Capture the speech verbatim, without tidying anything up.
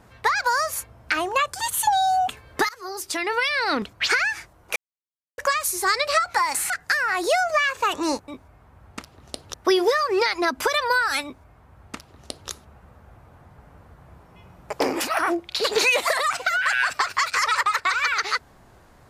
Bubbles, I'm not listening. Bubbles, turn around. Huh? Put glasses on and help us. Uh-uh, you laugh at me. We will not. Now put them on.